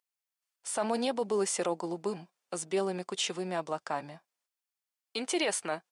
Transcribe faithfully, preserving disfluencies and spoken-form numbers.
Само небо было серо-голубым, с белыми кучевыми облаками. «Интересно,